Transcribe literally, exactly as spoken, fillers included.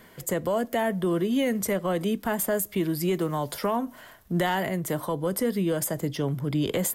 ارتباط در دوره انتقالی پس از پیروزی دونالد ترامپ در انتخابات ریاست جمهوری است.